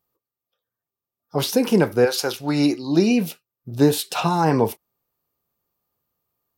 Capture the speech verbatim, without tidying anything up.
I was thinking of this as we leave this time of